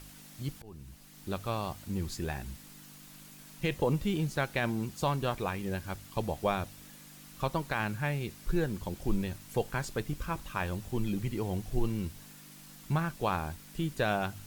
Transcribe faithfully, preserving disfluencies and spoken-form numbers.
ญี่ปุ่นแล้วก็นิวซีแลนด์เหตุผลที่ Instagram ซ่อนยอดไลค์เนี่ยนะครับเขาบอกว่าเขาต้องการให้เพื่อนของคุณเนี่ยโฟกัสไปที่ภาพถ่ายของคุณหรือวิดีโอของคุณมากกว่าที่จะ